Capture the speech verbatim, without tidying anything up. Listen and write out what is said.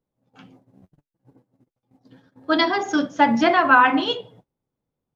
पुनः सज्जनवाणी